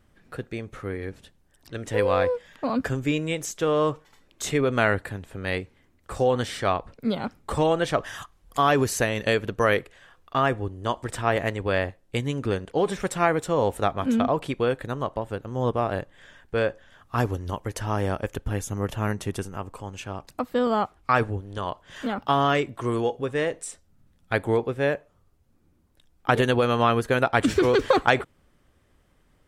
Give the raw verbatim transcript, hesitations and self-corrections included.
could be improved. Let me tell you why. Go on. Convenience store, too American for me. Corner shop. Yeah. Corner shop. I was saying over the break, I will not retire anywhere in England, or just retire at all for that matter. Mm. I'll keep working. I'm not bothered. I'm all about it. But I will not retire if the place I'm retiring to doesn't have a corner shop. I feel that. I will not. Yeah. I grew up with it. I grew up with it. I don't know where my mind was going. That I just grew up. I.